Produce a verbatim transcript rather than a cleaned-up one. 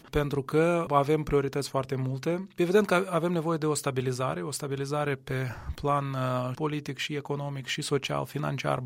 pentru că avem priorități foarte multe. Evident că avem nevoie de o stabilizare, o stabilizare pe plan politic și economic și social, financiar,